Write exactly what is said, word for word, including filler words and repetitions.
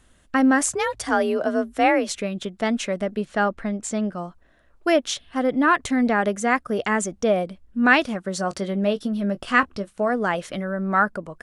I must now tell you of a very strange adventure that befell Prince Zingle, which, had it not turned out exactly as it did, might have resulted in making him a captive for life in a remarkable